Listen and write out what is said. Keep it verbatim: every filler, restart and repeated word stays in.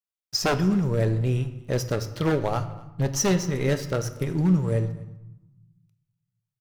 Sed unu el ni estas troa, necese estas che unu el